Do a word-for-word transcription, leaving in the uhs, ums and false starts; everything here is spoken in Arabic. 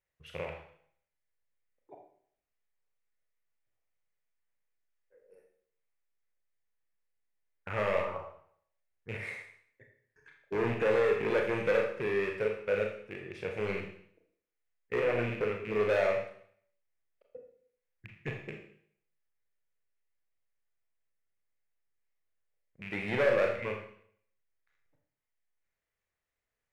بصراحة. اه. يوم تلات يقول لك يوم تلات، تلات بنات شافوني. ايه يا عم اللي انت بتقوله ده يا عم؟ دي جديدة ولا قديمة؟